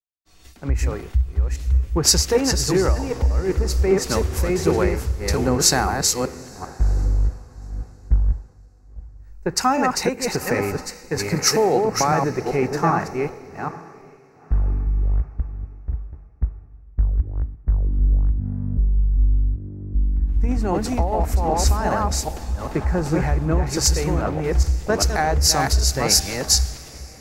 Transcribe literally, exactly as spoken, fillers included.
Let me show you. With sustain at zero, if this bass note fades away to no sound, the time it takes to fade is controlled by the decay time. These notes all fall silent because we had no sustain level. Let's add some sustain.